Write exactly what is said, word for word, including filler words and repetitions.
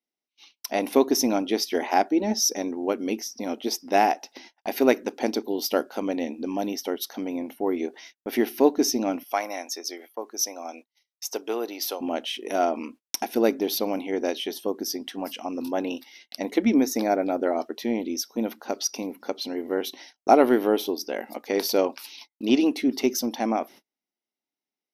and focusing on just your happiness and what makes, you know, just that, I feel like the pentacles start coming in, the money starts coming in for you. But if you're focusing on finances, or you're focusing on stability so much, um, I feel like there's someone here that's just focusing too much on the money and could be missing out on other opportunities. Queen of Cups, King of Cups in reverse, a lot of reversals there. Okay, so needing to take some time out